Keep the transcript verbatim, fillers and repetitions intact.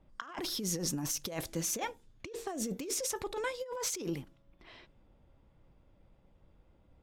άρχιζες να σκέφτεσαι τι θα ζητήσεις από τον Άγιο Βασίλη.